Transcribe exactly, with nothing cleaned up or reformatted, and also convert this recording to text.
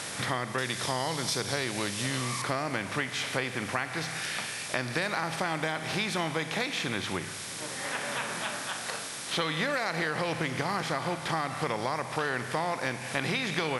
Todd Brady called and said, hey, will you come and preach Faith in Practice? And then I found out he's on vacation this week. So you're out here hoping, gosh, I hope Todd put a lot of prayer and thought, and, and he's going,